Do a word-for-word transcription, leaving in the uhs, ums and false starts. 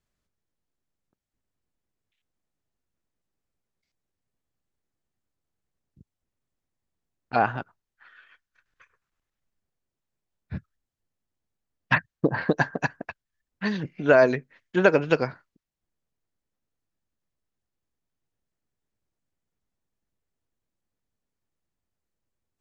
Ajá. Dale. Te toca, te toca.